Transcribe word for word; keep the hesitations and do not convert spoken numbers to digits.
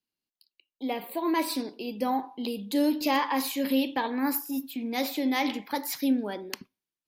La formation est dans les deux cas assurée par l'Institut national du patrimoine.